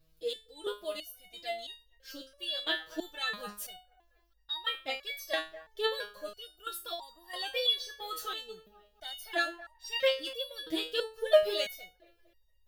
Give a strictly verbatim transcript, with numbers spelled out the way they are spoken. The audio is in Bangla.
এই পুরো পরিস্থিতিটা নিয়ে সত্যি আমার খুব রাগ হচ্ছে। আমার প্যাকেজটা কেবল ক্ষতিগ্রস্ত অবহেলাতেই এসে পৌঁছয়নি, তাছাড়াও সেটা ইতিমধ্যে কেউ খুলে ফেলেছে।